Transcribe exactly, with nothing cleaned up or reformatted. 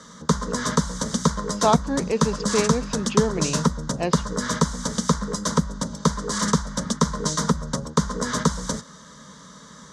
Soccer is as famous in Germany as